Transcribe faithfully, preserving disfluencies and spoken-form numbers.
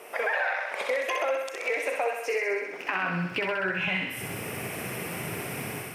Cool. You're supposed to, you're supposed to um, give her hints.